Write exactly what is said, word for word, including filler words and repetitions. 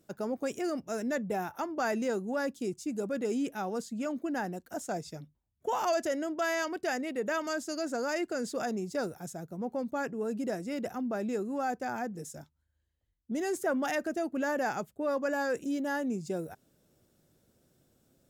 sakamakon irin ɓarnar da ambaliyar ruwa ke ci gaba da yi a wasu yankuna na ƙasashen. Ko a watannin baya mutane da dama sun rasa rayukansu a Nijar a sakamakon faɗuwar gidaje da ambaliyar ruwa ta haddasa. Ministan ma'aikatar kula da afkuwar bala'o'i na Nijar